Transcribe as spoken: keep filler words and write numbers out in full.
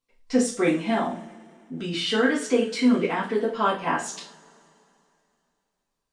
to Spring Hill. Be sure to stay tuned after the podcast.